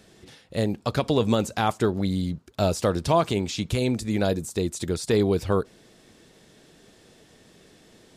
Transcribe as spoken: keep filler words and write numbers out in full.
And a couple of months after we uh, started talking, she came to the United States to go stay with her